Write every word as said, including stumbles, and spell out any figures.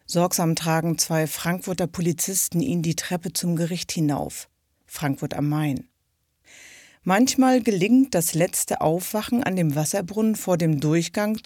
Sorgsam tragen zwei Frankfurter Polizisten ihn die Treppe zum Gericht hinauf. Frankfurt am Main. Manchmal gelingt das letzte Aufwachen an dem Wasserbrunnen vor dem Durchgang